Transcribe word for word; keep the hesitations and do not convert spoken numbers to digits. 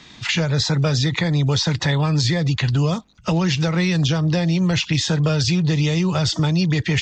فشارە سەربازیەکانی بۆ سەر تایوان زیادی کردووە، ئەوەش دەڕێی ئەنجامدانی مەشقی سەربازی و دەریایی و ئاسمانی بێ پێش